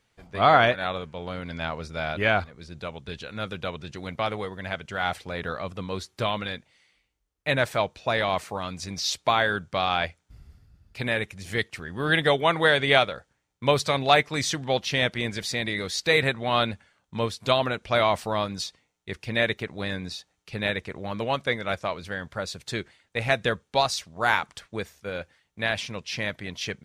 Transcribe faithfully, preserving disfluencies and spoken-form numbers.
They All right. out of the balloon, and that was that. Yeah. And it was a double-digit, another double-digit win. By the way, we're going to have a draft later of the most dominant N F L playoff runs inspired by Connecticut's victory. We were going to go one way or the other. Most unlikely Super Bowl champions if San Diego State had won. Most dominant playoff runs if Connecticut wins. Connecticut won. The one thing that I thought was very impressive, too, they had their bus wrapped with the national championship